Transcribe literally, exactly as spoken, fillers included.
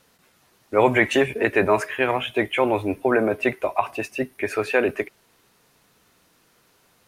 Leur objectif était d'inscrire l'architecture dans une problématique tant artistique que sociale et technique.